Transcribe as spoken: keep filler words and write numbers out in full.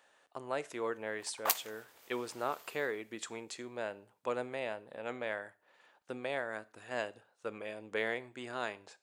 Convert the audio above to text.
Unlike the ordinary stretcher, it was not carried between two men, but a man and a mare, the mare at the head, the man bearing behind.